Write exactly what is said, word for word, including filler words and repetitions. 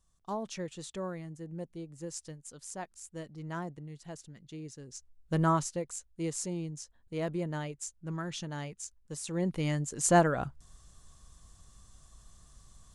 All church historians admit the existence of sects that denied the New Testament Jesus. The Gnostics, the Essenes, the Ebionites, the Marcionites, the Cerinthians, et cetera.